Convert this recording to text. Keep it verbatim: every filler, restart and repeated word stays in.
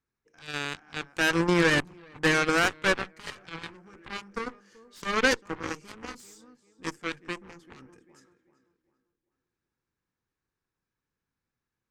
a, a tal nivel. De verdad espero que hablemos muy pronto sobre, como dijimos, Need for Speed Most Wanted.